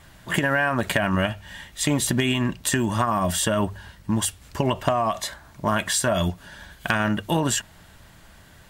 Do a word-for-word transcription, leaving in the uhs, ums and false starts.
Looking around the camera, it seems to be in two halves, so you must pull apart like so, and all the